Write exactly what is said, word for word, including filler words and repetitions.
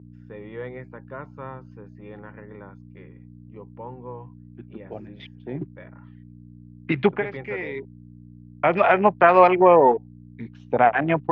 se vive en esta casa, se siguen las reglas que yo pongo y así pones, ¿sí? Espera. ¿Y tú crees que has, has notado algo extraño